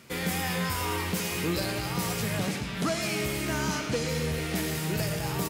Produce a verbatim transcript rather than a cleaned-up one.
Let it all just rain on me. Let it all